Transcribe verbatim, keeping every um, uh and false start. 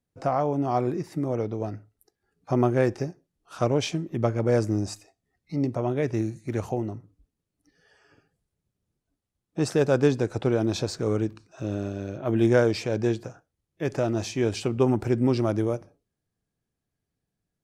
تعاونوا على الإثم والعدوان. Pomagajcie хорошим и богобоязненности. И не помогайте греховным. Если это одежда, которую она сейчас говорит, э, облегающая одежда, это она шьет, чтобы дома перед мужем одевать.